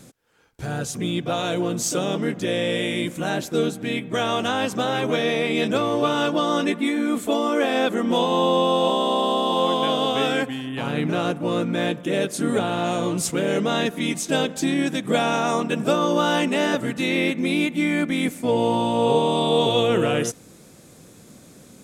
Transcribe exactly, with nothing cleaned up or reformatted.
Pass me by one summer day, flash those big brown eyes my way, and oh, I wanted you forevermore. No, baby, I'm not one that gets around, swear my feet stuck to the ground, and though I never did meet you before, I